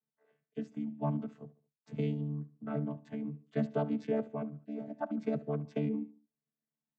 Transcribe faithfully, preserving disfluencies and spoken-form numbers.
is the wonderful team, no, not team, just W T F one, the W T F one team